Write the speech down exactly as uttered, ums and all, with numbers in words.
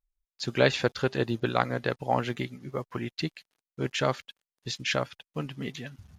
Zugleich vertritt er die Belange der Branche gegenüber Politik, Wirtschaft, Wissenschaft und Medien.